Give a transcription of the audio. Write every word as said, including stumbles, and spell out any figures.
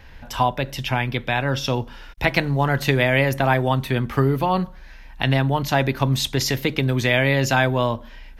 topic to try and get better. So picking one or two areas that I want to improve on. And then once I become specific in those areas, I will